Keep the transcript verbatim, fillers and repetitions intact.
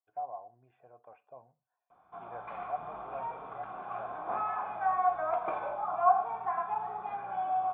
daba un mísero tostón y recordando todas las